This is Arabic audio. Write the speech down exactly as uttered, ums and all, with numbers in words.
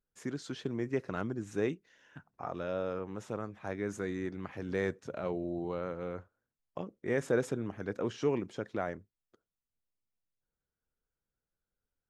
تأثير السوشيال ميديا كان عامل ازاي على مثلا حاجة زي المحلات او اه آه، يا سلاسل المحلات او الشغل بشكل عام.